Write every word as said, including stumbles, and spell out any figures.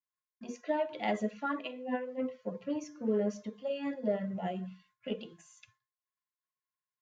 Described as a fun environment for preschoolers to play and learn by critics.